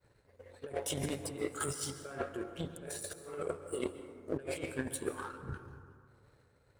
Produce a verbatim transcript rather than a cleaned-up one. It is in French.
L'activité principale de Pipestre est l'agriculture.